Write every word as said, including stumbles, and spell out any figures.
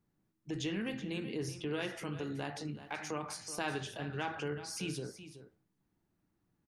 The generic name is derived from the Latin "atrox", savage, and "raptor", Caesar.